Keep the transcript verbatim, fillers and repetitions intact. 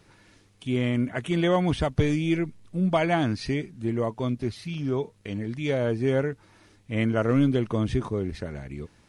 quien, a quien le vamos a pedir un balance de lo acontecido en el día de ayer en la reunión del Consejo del Salario.